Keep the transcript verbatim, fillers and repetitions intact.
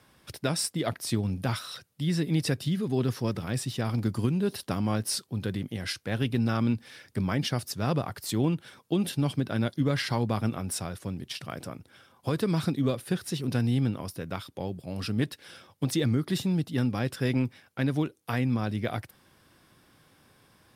Das die Aktion Dach. Diese Initiative wurde vor dreißig Jahren gegründet, damals unter dem eher sperrigen Namen Gemeinschaftswerbeaktion und noch mit einer überschaubaren Anzahl von Mitstreitern. Heute machen über vierzig Unternehmen aus der Dachbaubranche mit und sie ermöglichen mit ihren Beiträgen eine wohl einmalige Aktion.